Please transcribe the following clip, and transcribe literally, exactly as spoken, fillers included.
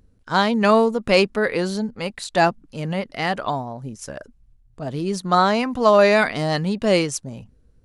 "I know the paper isn't mixed up in it at all," he said, "but he's my employer and he pays me.